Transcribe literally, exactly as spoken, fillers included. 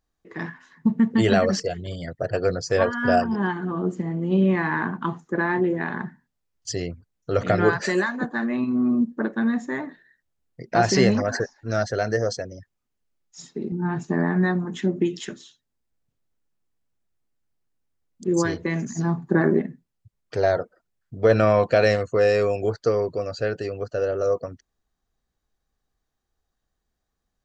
Y la Oceanía para conocer Australia. Ah, Oceanía, Australia Sí, los y Nueva canguros. Zelanda también pertenece a Ah, sí, es Oceanía. Nueva, Ze- Nueva Zelanda es de Oceanía. Sí, Nueva Zelanda, muchos bichos, igual Sí, que en, en Australia. claro. Bueno, Karen, fue un gusto conocerte y un gusto haber hablado contigo.